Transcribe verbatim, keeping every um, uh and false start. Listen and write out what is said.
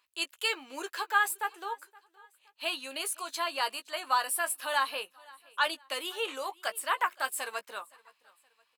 इतके मूर्ख का असतात लोक? हे युनेस्कोच्या यादीतले वारसा स्थळ आहे आणि तरीही लोक कचरा टाकतात सर्वत्र.